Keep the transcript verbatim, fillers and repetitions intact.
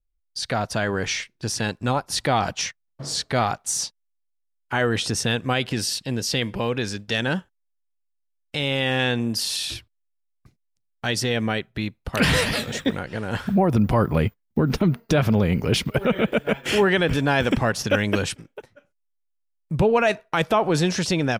Scots-Irish descent, not Scotch, Scots. Irish descent. Mike is in the same boat as Adena. And Isaiah might be partly English. We're not going to... More than partly. We're definitely English. We're going to deny the parts that are English. But what I, I thought was interesting in that